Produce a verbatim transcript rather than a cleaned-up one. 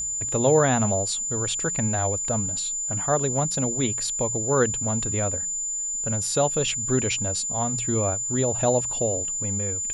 Like the lower animals, we were stricken now with dumbness, and hardly once in a week spoke a word one to the other. But in selfish brutishness on through a real hell of cold we moved.